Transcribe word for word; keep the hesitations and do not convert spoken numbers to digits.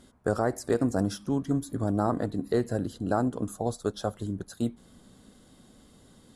Bereits während seines Studiums übernahm er den elterlichen land- und forstwirtschaftlichen Betrieb